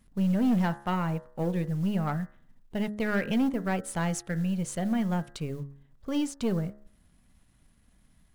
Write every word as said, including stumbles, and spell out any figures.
We know you have five, older than we are, but if there are any the right size for me to send my love to, please do it.